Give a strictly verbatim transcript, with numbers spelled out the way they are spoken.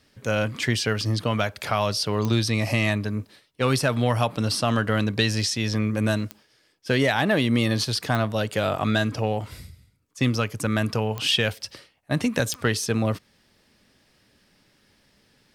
the tree service, and he's going back to college. So we're losing a hand, and you always have more help in the summer during the busy season. And then, so yeah, I know what you mean. It's just kind of like a, a mental, it seems like it's a mental shift. And I think that's pretty similar.